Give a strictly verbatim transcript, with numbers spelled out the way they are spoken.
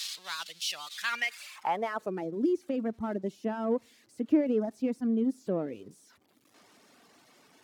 Robin Shaw Comics. And now for my least favorite part of the show, Security. Let's hear some news stories.